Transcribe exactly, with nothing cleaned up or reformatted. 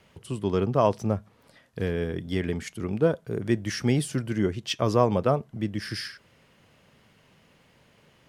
otuz doların da altına e, gerilemiş durumda e, ve düşmeyi sürdürüyor. Hiç azalmadan bir düşüş